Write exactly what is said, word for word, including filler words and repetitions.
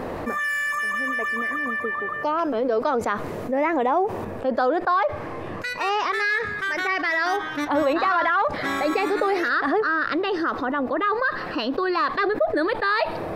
Bạch mã hoàng tử của con. Hoàng tử của con sao? Nó đang ở đâu? Từ từ nó tới. Ê Anna, bạn trai bà đâu? Ừ, bạn trai bà đâu? Bạn trai của tôi hả? Ừ. À, anh đang họp hội đồng cổ đông á. Hẹn tôi là ba mươi phút nữa mới tới.